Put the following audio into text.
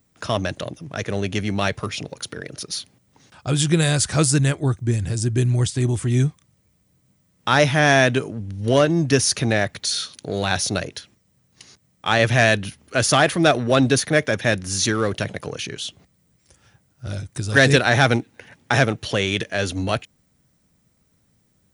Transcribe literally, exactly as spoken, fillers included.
comment on them. I can only give you my personal experiences. I was just going to ask, how's the network been? Has it been more stable for you? I had one disconnect last night. I have had, aside from that one disconnect, I've had zero technical issues. Uh, 'cause I Granted, think- I haven't, I haven't played as much